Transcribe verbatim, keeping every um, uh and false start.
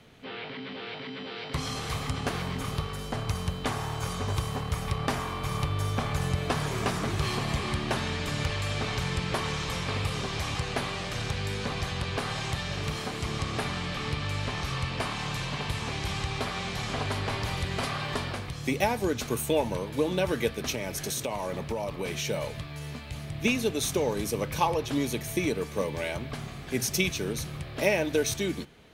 The average performer will never get the chance to star in a Broadway show. These are the stories of a college music theater program, its teachers, and their students.